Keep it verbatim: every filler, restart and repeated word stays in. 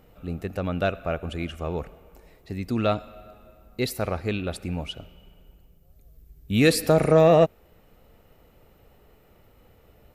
le intenta mandar para conseguir su favor. Se titula Esta Rachel lastimosa. Y esta Rachel